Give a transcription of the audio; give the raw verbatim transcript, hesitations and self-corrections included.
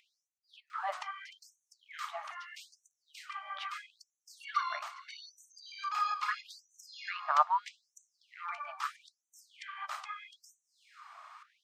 Novel. Everything.